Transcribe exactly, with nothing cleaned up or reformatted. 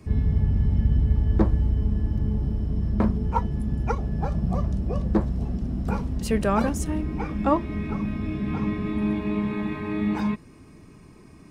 Is your dog outside? Oh.